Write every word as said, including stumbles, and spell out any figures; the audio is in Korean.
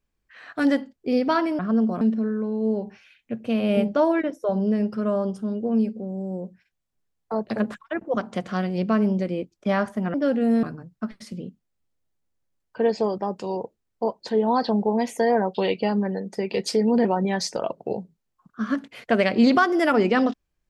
아, 근데 일반인 하는 거랑 별로 이렇게 응, 떠올릴 수 없는 그런 전공이고 약간 맞아. 다를 것 같아. 다른 일반인들이 대학생활 들은 확실히. 그래서 나도, 어, 저 영화 전공했어요? 라고 얘기하면은 되게 질문을 많이 하시더라고. 아, 학- 그러니까 내가 일반인이라고 얘기한 것